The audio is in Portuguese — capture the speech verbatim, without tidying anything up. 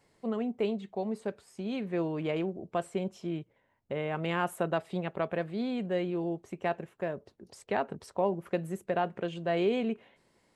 não entende como isso é possível, e aí o, o paciente é, ameaça dar fim à própria vida, e o psiquiatra fica, psiquiatra, psicólogo fica desesperado para ajudar ele.